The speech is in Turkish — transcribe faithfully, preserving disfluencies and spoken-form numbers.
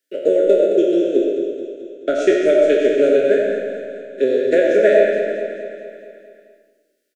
Orada okuduğu aşık parçacıklarını e, tercüme etti.